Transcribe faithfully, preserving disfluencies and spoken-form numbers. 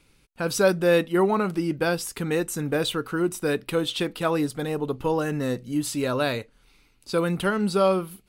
have said that you're one of the best commits and best recruits that Coach Chip Kelly has been able to pull in at U C L A. So in terms of